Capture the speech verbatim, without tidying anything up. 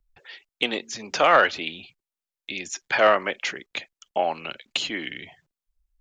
in its entirety is parametric on Q.